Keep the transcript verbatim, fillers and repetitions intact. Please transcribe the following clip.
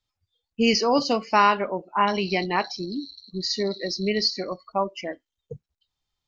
He is also father of Ali Jannati, who served as Minister of Culture.